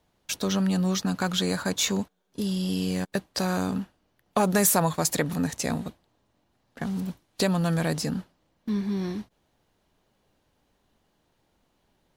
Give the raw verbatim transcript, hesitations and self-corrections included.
что же мне нужно, как же я хочу. И это одна из самых востребованных тем. Вот. Прям вот тема номер один. Угу.